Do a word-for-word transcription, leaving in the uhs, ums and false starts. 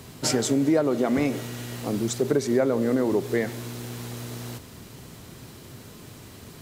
Si hace un día lo llamé, cuando usted presidía la Unión Europea.